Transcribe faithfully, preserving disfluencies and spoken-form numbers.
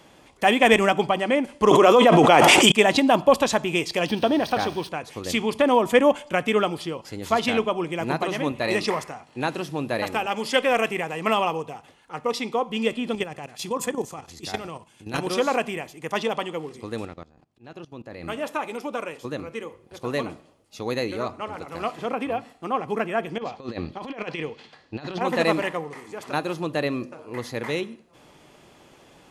que havia d'haver un acompanyament, procurador i advocat, i que la gent d'Amposta sapigués que l'Ajuntament està al seu costat. Si vostè no vol fer-ho, retiro la moció. Faci el que vulgui, l'acompanyament, i deixi-ho estar. Nosaltres muntarem. La moció queda retirada, ja me la va la vota. El pròxim cop vingui aquí i doni la cara. Si vol fer-ho, ho fa, i si no, no. La moció la retires i que faci l'apanyo que vulgui. Escoltem una cosa. Nosaltres muntarem. No, ja està, que no es vota res. Retiro. Escoltem. Això ho he de dir jo. No, no, no, això es retira. No, no, la puc retirar, que és meva. Escoltem. Agafo i la retiro. Nosaltres muntarem el servei